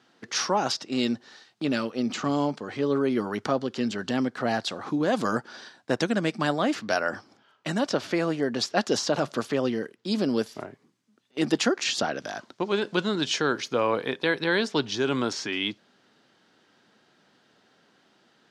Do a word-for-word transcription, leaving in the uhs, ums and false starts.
trust in, you know, in Trump or Hillary or Republicans or Democrats or whoever, that they're going to make my life better. And that's a failure. That's a setup for failure, even with right. in the church side of that. But within the church, though, it, there there is legitimacy